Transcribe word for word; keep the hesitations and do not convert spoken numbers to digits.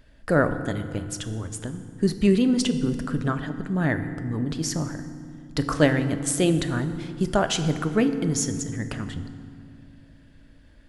Girl then advanced towards them, whose beauty Mister Booth could not help admiring the moment he saw her, declaring at the same time he thought she had great innocence in her countenance.